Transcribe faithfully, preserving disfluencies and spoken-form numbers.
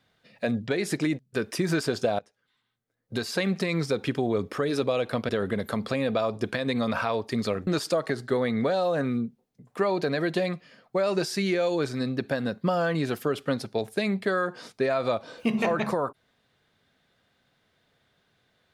And basically, the thesis is that the same things that people will praise about a company are going to complain about depending on how things are. The stock is going well and growth and everything. Well, the C E O is an independent mind. He's a first principle thinker. They have a hardcore